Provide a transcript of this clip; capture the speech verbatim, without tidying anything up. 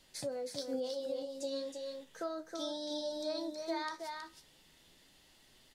for creating, cooking, and craft.